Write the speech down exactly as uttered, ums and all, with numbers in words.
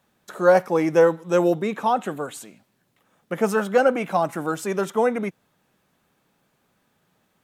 correctly, there, there will be controversy. Because there's going to be controversy. There's going to be